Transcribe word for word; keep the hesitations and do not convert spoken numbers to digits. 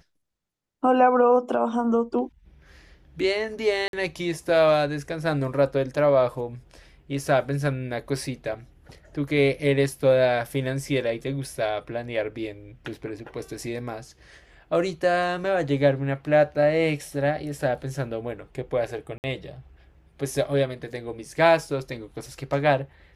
Hola, bro, trabajando tú. Bien, bien, aquí estaba descansando un rato del trabajo y estaba pensando en una cosita. Tú que eres toda financiera y te gusta planear bien tus presupuestos y demás. Ahorita me va a llegar una plata extra y estaba pensando, bueno, ¿qué puedo hacer con ella? Pues obviamente tengo mis gastos, tengo cosas que pagar,